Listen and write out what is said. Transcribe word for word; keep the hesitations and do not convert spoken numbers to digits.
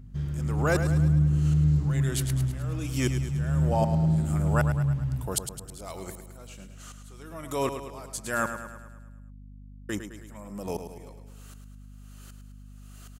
In the red, the Raiders primarily used Darren Waller and Hunter Renfrow. Of course, was out with a concussion, so they're going to go to, to Darren on the middle of the field.